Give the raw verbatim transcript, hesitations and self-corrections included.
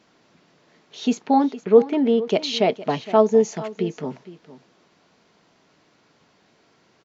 His poems routinely get shared by thousands of people.